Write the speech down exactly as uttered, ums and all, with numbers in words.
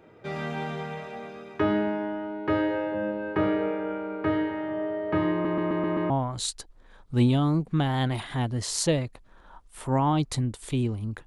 The young man had a sick, frightened feeling.